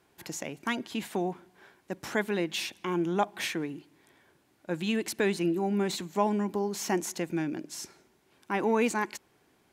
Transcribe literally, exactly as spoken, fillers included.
to say. Thank you for the privilege and luxury of you exposing your most vulnerable, sensitive moments. I always act